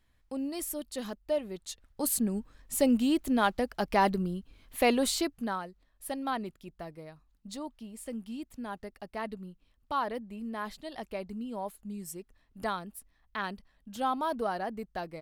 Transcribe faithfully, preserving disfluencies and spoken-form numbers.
ਉੱਨੀ ਸੌ ਚੁਹੌਤਰ ਵਿੱਚ ਉਸ ਨੂੰ ਸੰਗੀਤ ਨਾਟਕ ਅਕਾਦਮੀ ਫੈਲੋਸ਼ਿਪ ਨਾਲ ਸਨਮਾਨਿਤ ਕੀਤਾ ਗਿਆ, ਜੋ ਕਿ ਸੰਗੀਤ ਨਾਟਕ ਅਕਾਦਮੀ, ਭਾਰਤ ਦੀ national academy of music, dance and drama ਦੁਆਰਾ ਦਿੱਤਾ ਗਿਆ।